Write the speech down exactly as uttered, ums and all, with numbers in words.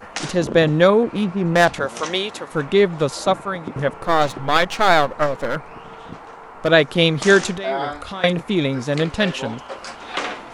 It has been no easy matter for me to forgive the suffering you have caused my child, Arthur. But I came here today with kind feelings and intentions.